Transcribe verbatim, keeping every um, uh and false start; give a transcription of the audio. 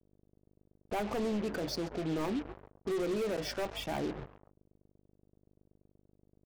Tal com indica el seu cognom, provenia de Shropshire.